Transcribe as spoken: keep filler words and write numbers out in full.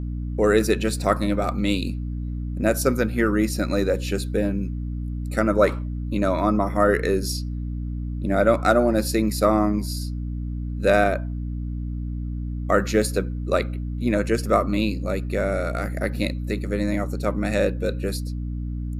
Or is it just talking about me? And that's something here recently that's just been kind of like, you know, on my heart is, you know, I don't I don't want to sing songs that are just a, like, you know, just about me. Like, uh, I, I can't think of anything off the top of my head, but just